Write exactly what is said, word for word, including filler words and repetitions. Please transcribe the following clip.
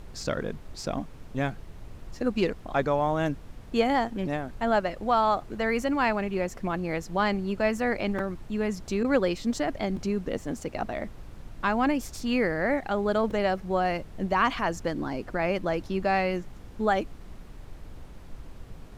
started. So, yeah. So beautiful. I go all in. Yeah. Yeah. I love it. Well, the reason why I wanted you guys to come on here is, one, you guys are in, you guys do relationship and do business together. I want to hear a little bit of what that has been like, right? Like you guys, like,